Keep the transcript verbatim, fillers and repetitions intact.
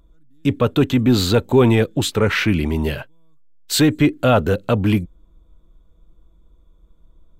и потоки беззакония устрашили меня. Цепи ада облегли